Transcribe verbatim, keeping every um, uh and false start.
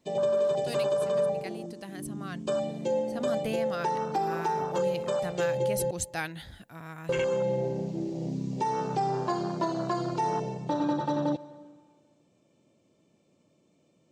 Toinen kysymys, mikä liittyy tähän samaan, samaan teemaan, äh, oli tämä keskustan äh,